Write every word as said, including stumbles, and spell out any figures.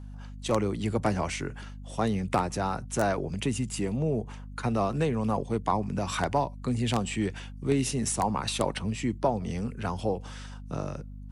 交流一个半小时。欢迎大家在我们这期节目看到内容呢，我会把我们的海报更新上去，微信扫码小程序报名，然后呃